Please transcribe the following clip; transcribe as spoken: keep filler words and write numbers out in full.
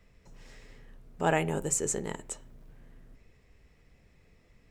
But I know this isn't it.